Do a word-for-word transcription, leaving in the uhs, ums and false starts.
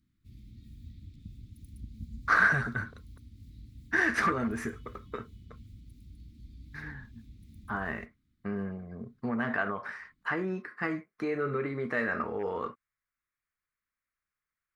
そうなんですよ。はい。うん。もうなんかあの、体育会系のノリみたいなのを